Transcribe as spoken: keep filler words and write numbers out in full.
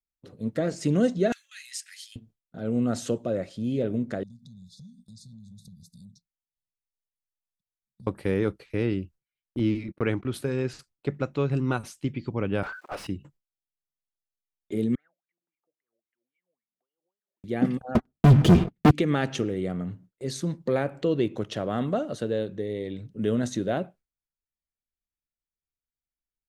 En casa, si no es Yahua, es ají. Alguna sopa de ají, algún caldito de ají. Eso nos gusta bastante. Ok, ok. Y, por ejemplo, ustedes, ¿qué plato es el más típico por allá? Así. El llama pique, pique macho le llaman. Es un plato de Cochabamba, o sea, de, de- de una ciudad.